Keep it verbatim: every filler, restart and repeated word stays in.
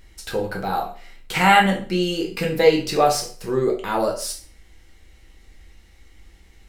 talk about can be conveyed to us through our